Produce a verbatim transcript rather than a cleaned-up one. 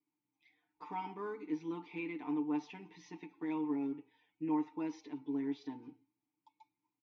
Cromberg is located on the Western Pacific Railroad northwest of Blairsden.